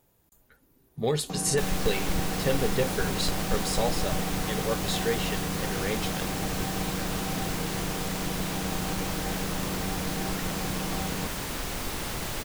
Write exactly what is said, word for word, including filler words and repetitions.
More specifically, timba differs from salsa in orchestration and arrangement.